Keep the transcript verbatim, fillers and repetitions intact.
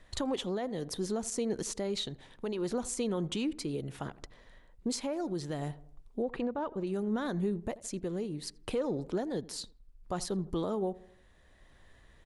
Tonwich Leonards was last seen at the station, when he was last seen on duty, in fact. Miss Hale was there, walking about with a young man who, Betsy believes, killed Leonards by some blow or...